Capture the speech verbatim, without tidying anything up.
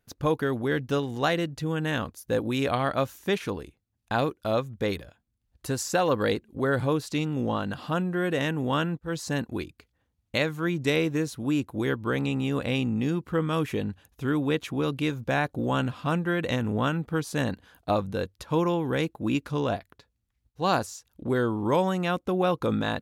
Poker, we're delighted to announce that we are officially out of beta. To celebrate, we're hosting one hundred one percent Week. Every day this week, we're bringing you a new promotion through which we'll give back one hundred one percent of the total rake we collect. Plus, we're rolling out the welcome mat